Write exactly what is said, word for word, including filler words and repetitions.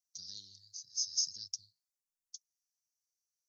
Pareil, ça, ça, ça date. Hein.